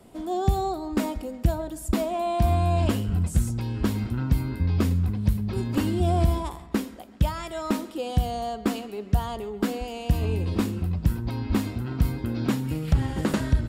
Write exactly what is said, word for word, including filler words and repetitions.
Balloon that can go to space with the air, like I don't care, baby, by the way. Because I'm